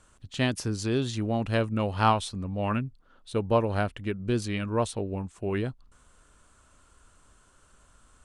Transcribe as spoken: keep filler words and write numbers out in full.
The chances is you won't have no house in the morning, so Bud'll have to get busy and rustle one for you.